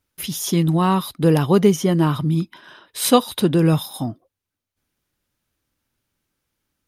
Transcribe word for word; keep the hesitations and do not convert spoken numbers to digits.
officiers noirs de la Rhodesian Army sortent de leurs rangs.